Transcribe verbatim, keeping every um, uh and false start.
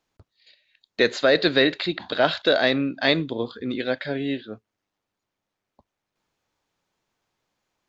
Der Zweite Weltkrieg brachte einen Einbruch in ihrer Karriere.